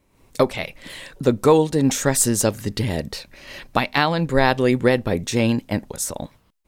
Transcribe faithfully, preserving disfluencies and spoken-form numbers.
Okay, The Golden Tresses of the Dead by Alan Bradley, read by Jane Entwistle.